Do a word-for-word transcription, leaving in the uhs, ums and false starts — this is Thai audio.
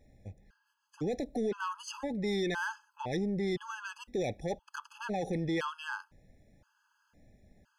ถือว่าตระกูลเราโชคดีนะขอยินดีด้วยเลยที่ตรวจพบกับแค่เราคนเดียวเนี่ย